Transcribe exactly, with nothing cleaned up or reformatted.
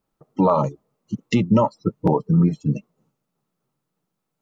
Bligh, he did not support the mutiny.